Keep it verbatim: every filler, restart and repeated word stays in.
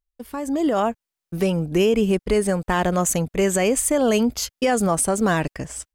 faz melhor: vender e representar a nossa empresa excelente e as nossas marcas.